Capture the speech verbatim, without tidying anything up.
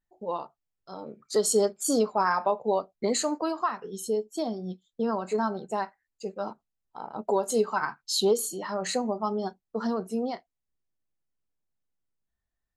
括嗯这些计划，包括人生规划的一些建议。因为我知道你在这个呃国际化学习还有生活方面都很有经验。